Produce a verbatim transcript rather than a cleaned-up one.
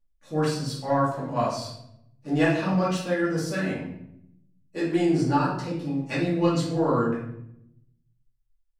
forces far from us, and yet how much they are the same. It means not taking anyone's word